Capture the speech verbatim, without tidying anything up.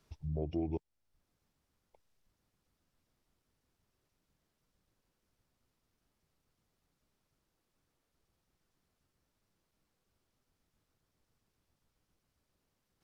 في الموضوع ده.